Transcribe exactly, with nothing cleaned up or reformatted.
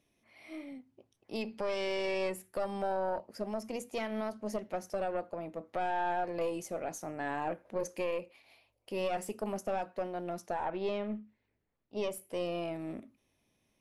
Y pues como somos cristianos, pues el pastor habló con mi papá, le hizo razonar, pues que, que así como estaba actuando no estaba bien. Y este,